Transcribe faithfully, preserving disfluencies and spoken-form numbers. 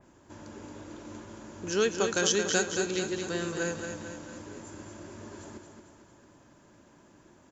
джой покажи как выглядит бмв